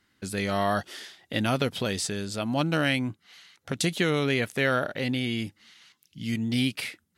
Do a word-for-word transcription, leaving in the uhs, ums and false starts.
as they are in other places. I'm wondering particularly if there are any unique